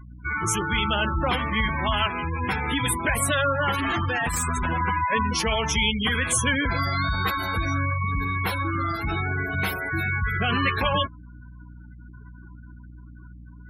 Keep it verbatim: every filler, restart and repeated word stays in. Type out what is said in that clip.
was a wee man from View Park. He was better than the best, and Georgie knew it too. And they called